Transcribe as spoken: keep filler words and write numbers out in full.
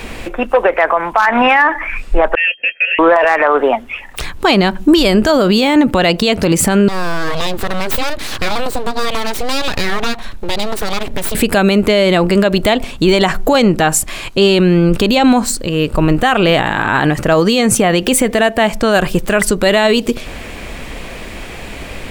Equipo que te acompaña y a ayudar a la audiencia. Bueno, bien, todo bien, por aquí actualizando la información. Hablamos un poco de la nacional, ahora venimos a hablar específicamente de Neuquén Capital y de las cuentas. Eh, queríamos eh, comentarle a, a nuestra audiencia de qué se trata esto de registrar superávit